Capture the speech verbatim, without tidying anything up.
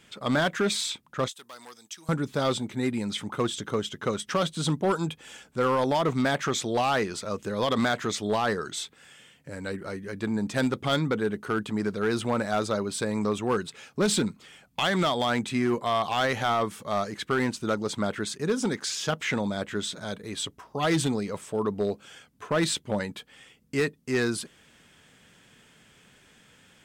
A mattress trusted by more than two hundred thousand Canadians from coast to coast to coast. Trust is important. There are a lot of mattress lies out there, a lot of mattress liars. And I, I, I didn't intend the pun, but it occurred to me that there is one as I was saying those words. Listen, I am not lying to you. Uh, I have uh, experienced the Douglas mattress. It is an exceptional mattress at a surprisingly affordable price point. It is